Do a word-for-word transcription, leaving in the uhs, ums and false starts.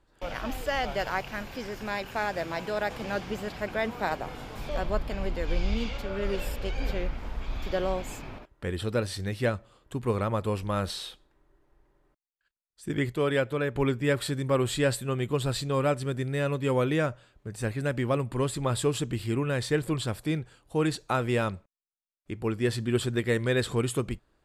I'm sad that I can't visit my father. My daughter cannot visit her grandfather. But what can we do? We need to really stick to, to the laws. Περισσότερα στη συνέχεια του προγράμματός μας. Στη Βικτόρια, τώρα η πολιτεία αύξησε την παρουσία αστυνομικών στα σύνορά της με τη Νέα Νότια Ουαλία, με τις αρχές να επιβάλλουν πρόστιμα σε όσους επιχειρούν να εισέλθουν σε αυτήν χωρίς άδεια. Η πολιτεία συμπλήρωσε έντεκα ημέρες χωρίς τοπική